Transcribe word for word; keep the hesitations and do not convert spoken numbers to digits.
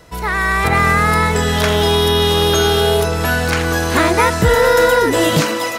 사랑이 하나뿐인